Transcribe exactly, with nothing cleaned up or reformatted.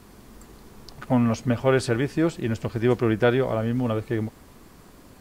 con los mejores servicios y nuestro objetivo prioritario ahora mismo, una vez que